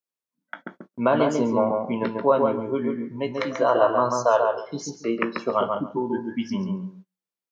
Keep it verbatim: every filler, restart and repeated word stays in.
Malaisément, une poigne velue maîtrisa la main sale crispée sur un couteau de cuisine.